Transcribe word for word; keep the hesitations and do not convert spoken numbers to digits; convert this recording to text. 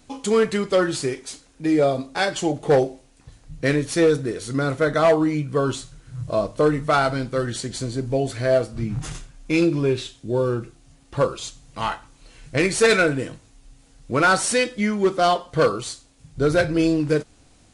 twenty-two thirty-six, the um, actual quote, and it says this. As a matter of fact, I'll read verse uh, thirty-five and thirty-six since it both has the English word purse. All right. And he said unto them, when I sent you without purse, does that mean that